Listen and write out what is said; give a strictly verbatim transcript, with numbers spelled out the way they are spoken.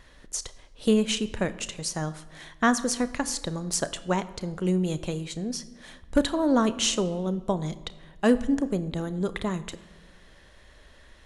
Here she perched herself, as was her custom on such wet and gloomy occasions, put on a light shawl and bonnet, opened the window and looked out.